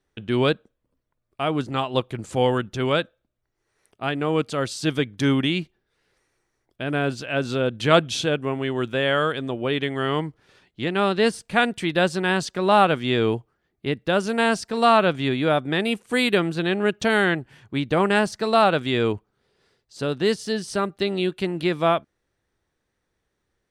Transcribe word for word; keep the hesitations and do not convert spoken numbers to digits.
do it. I was not looking forward to it. I know it's our civic duty. And as, as a judge said when we were there in the waiting room, you know, this country doesn't ask a lot of you. It doesn't ask a lot of you. You have many freedoms, and in return, we don't ask a lot of you. So this is something you can give up.